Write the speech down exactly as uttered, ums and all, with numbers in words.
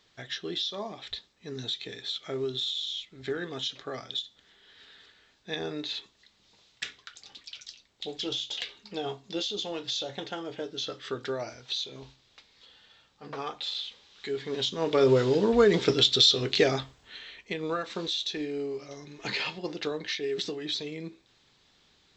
actually soft in this case. I was very much surprised. And we'll just, now this is only the second time I've had this up for a drive, so I'm not goofing this. No, by the way, while we're waiting for this to soak, yeah, in reference to um, a couple of the drunk shaves that we've seen